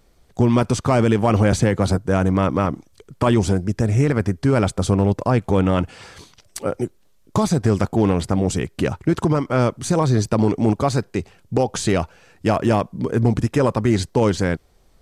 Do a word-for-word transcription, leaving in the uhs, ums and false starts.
kun mä tuossa kaivelin vanhoja C-kasetteja, niin mä, mä tajusin, että miten helvetin työlästä se on ollut aikoinaan kasetilta kuunnella sitä musiikkia. Nyt kun mä äh, selasin sitä mun, mun kasettiboksia ja, ja mun piti kelata biisit toiseen,